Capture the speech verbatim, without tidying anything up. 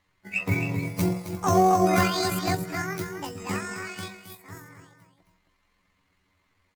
Always look on the light.